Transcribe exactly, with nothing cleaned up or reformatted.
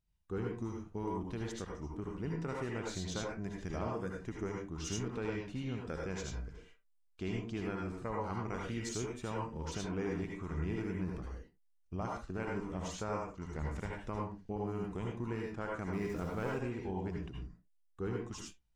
Göngu og útivistarklúbbur Blindrafélagsins efnir til aðventugöngu sunnudaginn tíunda desember. Gengið verður frá Hamrahlíð sautján og sem leið liggur niður í miðbæ. Lagt verður af stað klukkan þrettán og um gönguleið taka mið af veðri og vindum. Göngust